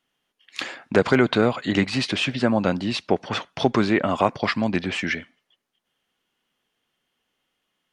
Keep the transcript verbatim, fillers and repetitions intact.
D'après l'auteur, il existe suffisamment d'indices pour pro proposer un rapprochement des deux sujets.